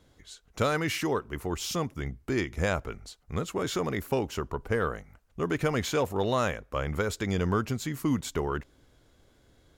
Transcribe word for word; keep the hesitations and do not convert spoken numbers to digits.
Time is short before something big happens, and that's why so many folks are preparing. They're becoming self-reliant by investing in emergency food storage